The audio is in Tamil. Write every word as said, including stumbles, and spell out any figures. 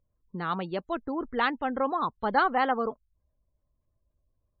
நாம எப்போ டூர் பிளான் பண்றோமோ அப்பதான் வேலை வரும்.